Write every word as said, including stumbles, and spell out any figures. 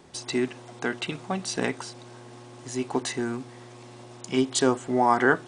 Substitute thirteen point six is equal to H of water